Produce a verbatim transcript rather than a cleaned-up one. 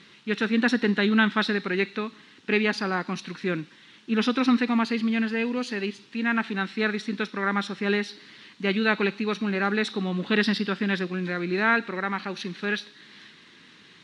y ochocientos setenta y uno en fase de proyecto previas a la construcción. Y los otros once coma seis millones de euros se destinan a financiar distintos programas sociales de ayuda a colectivos vulnerables como mujeres en situaciones de vulnerabilidad, el programa Housing First